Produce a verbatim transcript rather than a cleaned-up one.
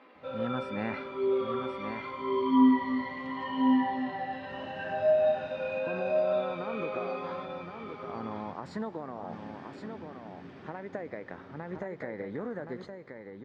見えますね。見えますね。この何度かあの芦ノ湖の芦ノ湖の花火大会か花火大会で夜だけ来